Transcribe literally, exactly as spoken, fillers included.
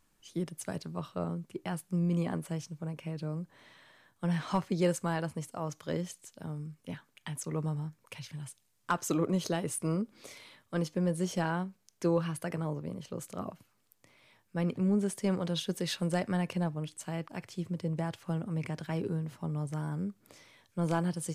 jede zweite Woche die ersten Mini-Anzeichen von Erkältung und hoffe jedes Mal, dass nichts ausbricht. Ähm, ja, als Solomama kann ich mir das absolut nicht leisten. Und ich bin mir sicher, du hast da genauso wenig Lust drauf. Mein Immunsystem unterstütze ich schon seit meiner Kinderwunschzeit aktiv mit den wertvollen Omega drei Ölen von Norsan. Norsan hat es sich